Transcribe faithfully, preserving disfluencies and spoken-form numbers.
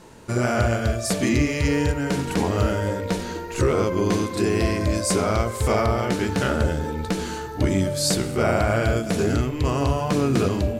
Lives be intertwined, troubled days are far behind. We've survived them all alone.